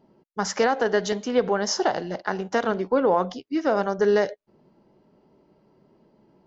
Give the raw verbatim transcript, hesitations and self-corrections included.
Mascherate da gentili e buone sorelle, all'interno di quei luoghi vivevano delle